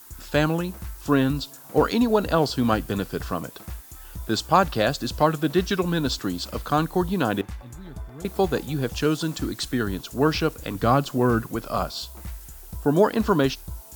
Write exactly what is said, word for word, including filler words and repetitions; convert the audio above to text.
family, friends, or anyone else who might benefit from it. This podcast is part of the digital ministries of Concord United, and we are grateful that you have chosen to experience worship and God's Word with us. For more information